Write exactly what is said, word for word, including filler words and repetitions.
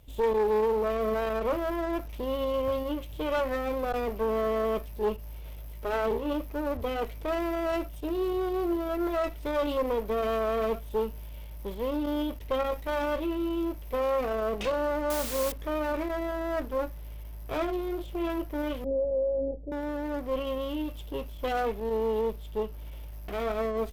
Полуноруки, червонобокі, паліку дахтаці, німеця їм даці. Житка, карітка, бобу, коробу, ячменьку, жменьку, гречки, чаечки.